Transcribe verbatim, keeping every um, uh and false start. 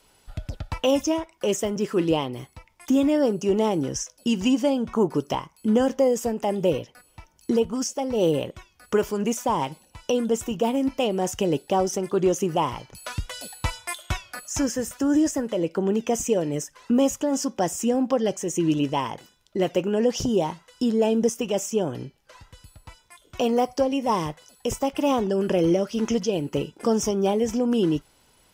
Ella es Angie Juliana, tiene veintiún años y vive en Cúcuta, norte de Santander. Le gusta leer, profundizar e investigar en temas que le causen curiosidad. Sus estudios en telecomunicaciones mezclan su pasión por la accesibilidad, la tecnología y la investigación. En la actualidad, está creando un reloj incluyente con señales lumínicas